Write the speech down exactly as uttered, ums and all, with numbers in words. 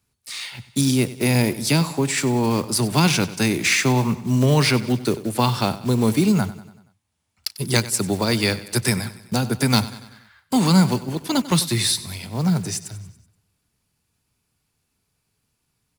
І е, я хочу зауважити, що може бути увага мимовільна, як це буває в дитини. Да? Дитина, ну вона, от вона просто існує, вона десь там